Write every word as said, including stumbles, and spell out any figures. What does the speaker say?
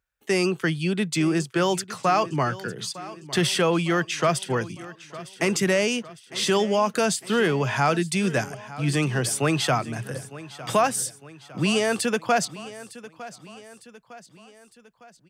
thing for you to do is build clout markers to show you're trustworthy. And today, she'll walk us through how to do that using her slingshot method. Plus, we answer the question.